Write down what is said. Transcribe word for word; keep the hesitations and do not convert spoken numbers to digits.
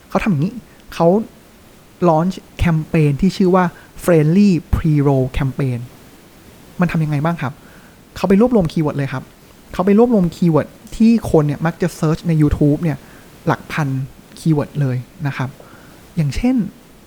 เขาทำอย่างนี้เขาลอนช์แคมเปญที่ชื่อว่า Friendly Pre-roll Campaign มันทำยังไงบ้างครับเขาไปรวบรวมคีย์เวิร์ดเลยครับเขาไปรวบรวมคีย์เวิร์ดที่คนเนี่ยมักจะเซิร์ชใน YouTube เนี่ยหลักพันคีย์เวิร์ดเลยนะครับอย่างเช่น